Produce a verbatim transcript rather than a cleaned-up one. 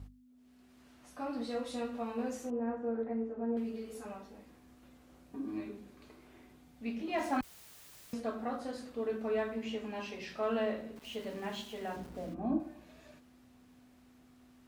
Skąd wziął się pomysł na zorganizowanie Wigilii Samotnych? Wigilia Samotnych jest to proces, który pojawił się w naszej szkole siedemnaście lat temu.